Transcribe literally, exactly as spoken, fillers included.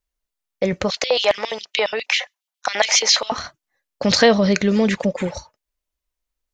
Elle portait également une perruque, un accessoire, contraire au règlement du concours.